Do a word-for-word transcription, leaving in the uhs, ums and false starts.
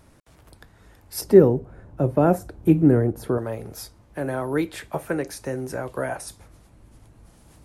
Still, a vast ignorance remains, and our reach often extends our grasp.